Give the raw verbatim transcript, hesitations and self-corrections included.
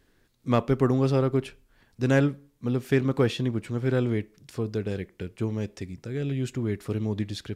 मैं आप पे पढ़ूंगा सारा कुछ, देन आई मतलब फिर मैं क्वेश्चन ही पूछूंगा, फिर I will wait for the director, जो मैं इत्थे कीता कि I used to wait for him ओदी डिस्क्रिप्शन